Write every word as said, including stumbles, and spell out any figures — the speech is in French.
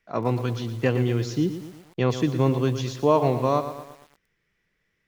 à vendredi dernier aussi. Et ensuite, vendredi soir, on va